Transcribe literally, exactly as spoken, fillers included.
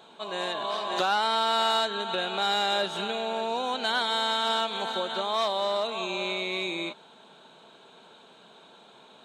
قلب مجنونم خدایی